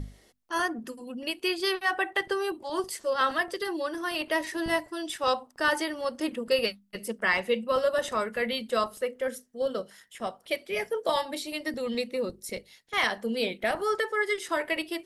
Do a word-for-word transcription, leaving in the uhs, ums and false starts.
আহ দুর্নীতির যে ব্যাপারটা তুমি বলছো, আমার যেটা মনে হয় এটা আসলে এখন সব কাজের মধ্যে ঢুকে গেছে, প্রাইভেট বলো বা সরকারি জব সেক্টর বলো, সব ক্ষেত্রে এখন কম বেশি কিন্তু দুর্নীতি হচ্ছে। হ্যাঁ, তুমি এটা বলতে পারো যে সরকারি ক্ষেত্রে